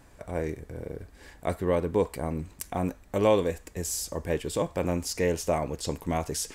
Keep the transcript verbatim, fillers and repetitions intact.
I uh, I could write a book, and and a lot of it is arpeggios up and then scales down with some chromatics.